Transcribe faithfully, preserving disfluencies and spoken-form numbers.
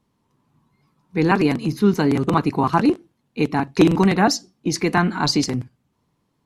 Belarrian itzultzaile automatikoa jarri eta klingoneraz hizketan hasi zen.